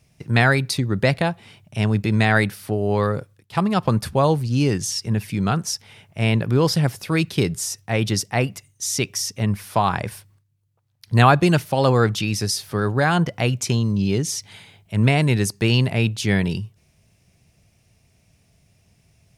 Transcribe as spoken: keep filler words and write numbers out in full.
married to Rebecca, and we've been married for coming up on twelve years in a few months. And we also have three kids, ages eight, six, and five. Now, I've been a follower of Jesus for around eighteen years, and man, it has been a journey.